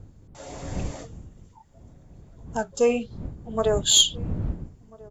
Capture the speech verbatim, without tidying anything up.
а ты умрешь.